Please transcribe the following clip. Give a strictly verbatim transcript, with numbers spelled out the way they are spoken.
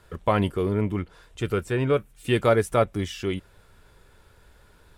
panică în rândul cetățenilor. Fiecare stat își